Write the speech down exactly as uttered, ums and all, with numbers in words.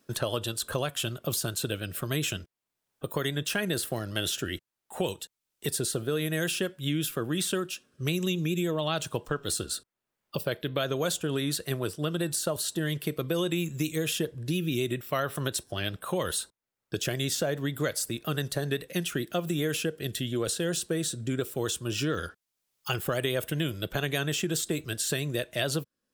intelligence collection of sensitive information. According to China's foreign ministry, quote, "It's a civilian airship used for research, mainly meteorological purposes. Affected by the westerlies and with limited self-steering capability, the airship deviated far from its planned course. The Chinese side regrets the unintended entry of the airship into U S airspace due to force majeure." On Friday afternoon, the Pentagon issued a statement saying that as of